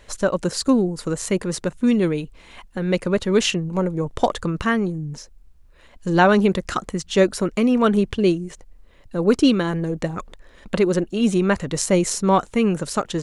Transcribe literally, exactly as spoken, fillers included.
stir of the schools for the sake of his buffoonery, and make a rhetorician one of your pot companions, allowing him to cut his jokes on anyone he pleased. A witty man, no doubt, but it was an easy matter to say smart things of such as